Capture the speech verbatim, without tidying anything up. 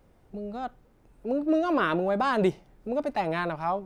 มึงก็มึงมึงก็หมามึงไว้บ้านดิมึงก็ไปแต่งงานกับเขา